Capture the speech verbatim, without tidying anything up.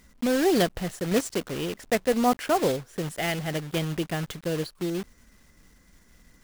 Marilla pessimistically expected more trouble since Anne had again begun to go to school.